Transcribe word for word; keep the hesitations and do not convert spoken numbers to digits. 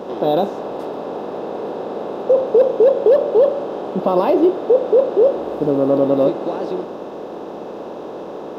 Pera. Não fala mais? Foi quase um